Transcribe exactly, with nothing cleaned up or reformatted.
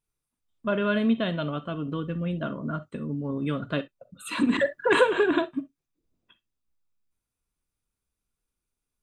我々みたいなのは多分どうでもいいんだろうなって思うようなタイプなんですよね。